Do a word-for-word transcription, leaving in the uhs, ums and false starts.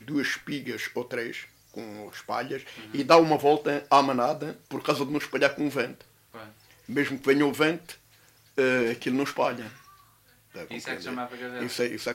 duas espigas ou três, com as palhas, uhum. e dá uma volta à manada por causa de não espalhar com o vento. Uhum. Mesmo que venha o vento, uh, aquilo não espalha. Isso é que chamava gadela. Isso é, isso é